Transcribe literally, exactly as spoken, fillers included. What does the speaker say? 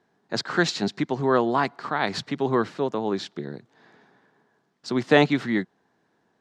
as Christians, people who are like Christ, people who are filled with the Holy Spirit. So we thank you for your